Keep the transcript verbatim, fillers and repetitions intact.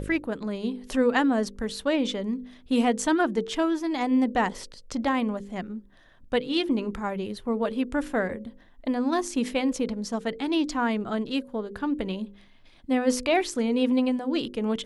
Frequently, through Emma's persuasion, he had some of the chosen and the best to dine with him, but evening parties were what he preferred, and unless he fancied himself at any time unequal to company, there was scarcely an evening in the week in which